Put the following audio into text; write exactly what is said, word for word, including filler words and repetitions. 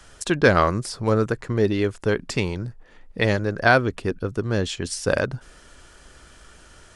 Mister Downs, one of the Committee of Thirteen, and an advocate of the measures, said,